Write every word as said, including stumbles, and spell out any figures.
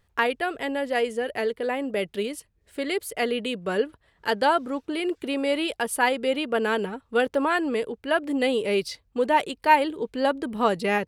Item Energizer alkaline batteries, Philips L E D bulb आ द Brooklyn creamery असाई berry banana वर्तमानमे उपलब्ध नहि अछि मुदा ई काल्हि उपलब्ध भऽ जायत।